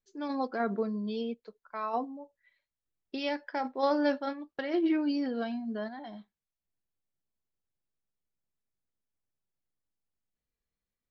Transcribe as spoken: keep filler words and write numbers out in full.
num lugar bonito, calmo, e acabou levando prejuízo ainda, né?